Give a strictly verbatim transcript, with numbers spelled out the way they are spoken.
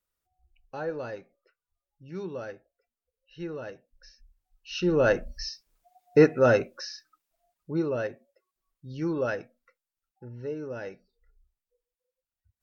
I like, you like, he likes, she likes, it likes, we like, you like, they like.